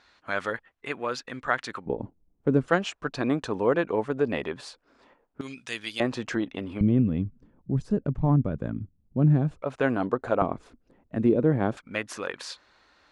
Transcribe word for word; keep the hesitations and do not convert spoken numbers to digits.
However, it was impracticable, for the French, pretending to lord it over the natives, whom they began to treat inhumanely, were set upon by them, one half of their number cut off, and the other half made slaves.